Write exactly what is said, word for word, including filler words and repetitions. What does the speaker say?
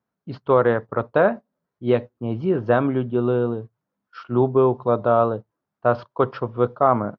Історія про те, як князі землю ділили, шлюби укладали та з кочовиками